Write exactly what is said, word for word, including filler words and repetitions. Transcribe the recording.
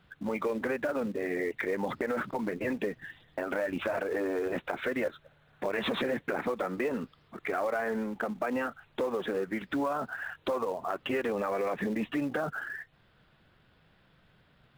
muy concreta donde creemos que no es conveniente en realizar eh, estas ferias. Por eso se desplazó también, porque ahora en campaña todo se desvirtúa, todo adquiere una valoración distinta.